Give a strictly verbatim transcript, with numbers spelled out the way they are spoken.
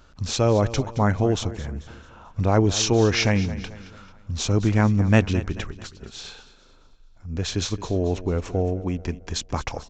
And so I took my horse again, and I was sore ashamed, and so began the medley betwixt us. And this is the cause wherefore we did this battle.